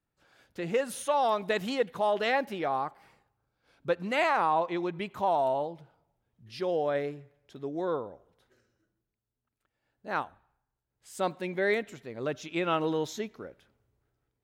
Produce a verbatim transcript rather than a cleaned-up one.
to his song that he had called Antioch, but now it would be called Joy to the World. Now, something very interesting. I'll let you in on a little secret.